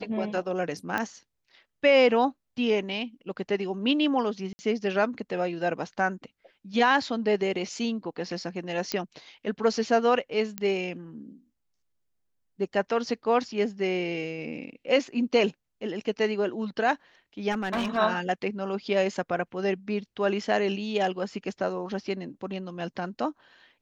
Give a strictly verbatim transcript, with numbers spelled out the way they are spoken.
cincuenta uh-huh. dólares más, pero tiene, lo que te digo, mínimo los dieciséis de RAM, que te va a ayudar bastante. Ya son D D R cinco, que es esa generación. El procesador es de, de catorce cores y es de, es Intel, el, el que te digo, el Ultra, que ya maneja Ajá. la tecnología esa para poder virtualizar el I A, algo así que he estado recién en, poniéndome al tanto.